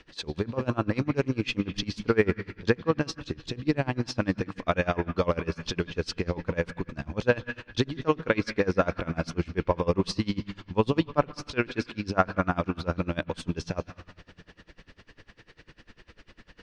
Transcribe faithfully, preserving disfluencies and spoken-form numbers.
jsou vybavena nejmodernějšími přístroji, řekl dnes při přebírání sanitek v areálu Galerie Středočeského kraje v Kutné Hoře ředitel krajské záchranné služby Pavel Rusý. Vozový park středočeských záchranářů zahrnuje osmdesát